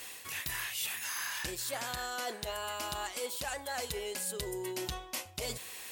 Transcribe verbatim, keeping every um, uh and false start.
Ishana, Ishana Yesu.